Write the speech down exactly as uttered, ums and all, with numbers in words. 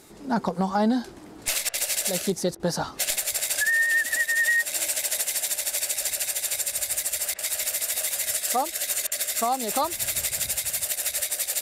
Na, kommt noch eine. Vielleicht geht es jetzt besser. Komm, komm, hier, komm.